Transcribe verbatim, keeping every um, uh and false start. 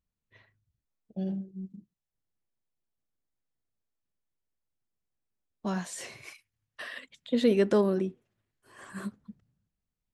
嗯，哇塞，这是一个动力。